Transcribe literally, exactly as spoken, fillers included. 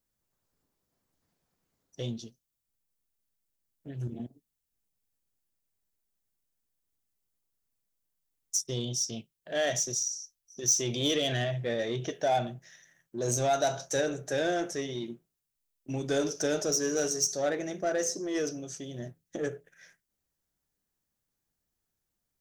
Entendi. Uhum. Sim, sim. É, se, se seguirem, né? É aí que tá, né? Eles vão adaptando tanto e mudando tanto, às vezes, as histórias que nem parece o mesmo no fim, né?